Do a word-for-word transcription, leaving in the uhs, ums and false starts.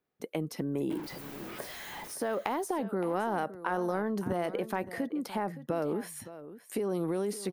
and to meet. So as I grew up, I learned that if I couldn't have both, feeling really secure